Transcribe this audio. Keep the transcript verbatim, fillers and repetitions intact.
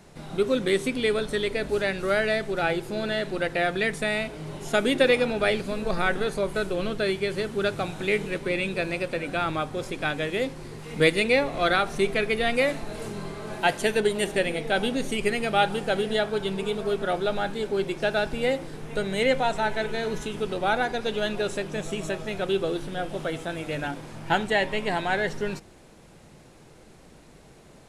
बिल्कुल basic level से लेकर पूरा एंड्रॉयड है, पूरा आईफोन है, पूरा टैबलेट्स हैं, सभी तरह के मोबाइल फ़ोन को हार्डवेयर सॉफ्टवेयर दोनों तरीके से पूरा कंप्लीट रिपेयरिंग करने का तरीका हम आपको सिखा करके भेजेंगे और आप सीख करके जाएंगे, अच्छे से बिजनेस करेंगे। कभी भी सीखने के बाद भी कभी भी आपको ज़िंदगी में कोई प्रॉब्लम आती है, कोई दिक्कत आती है, तो मेरे पास आकर के उस चीज़ को दोबारा आकर के ज्वाइन कर सकते हैं, सीख सकते हैं। कभी भविष्य में आपको पैसा नहीं देना। हम चाहते हैं कि हमारे स्टूडेंट्स